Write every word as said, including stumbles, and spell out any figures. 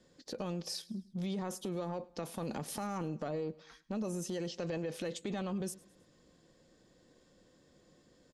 Und wie hast du überhaupt davon erfahren? Weil, ne, das ist sicherlich, da werden wir vielleicht später noch ein bisschen